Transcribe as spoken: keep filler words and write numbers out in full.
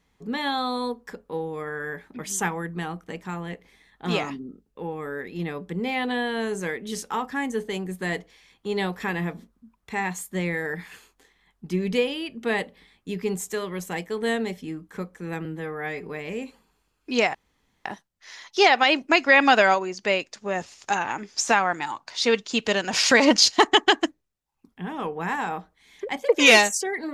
milk or or mm-hmm. soured milk, they call it. Um, yeah. Or, you know, bananas or just all kinds of things that, you know, kind of have passed their due date, but you can still recycle them if you cook them the right way. Yeah. Yeah, my, my grandmother always baked with um, sour milk. She would keep it in the fridge. Oh, wow. I think there's yeah. certain